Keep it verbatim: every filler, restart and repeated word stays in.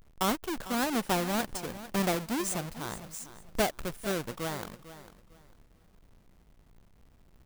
I can climb if I want to, and I do sometimes, but prefer the ground.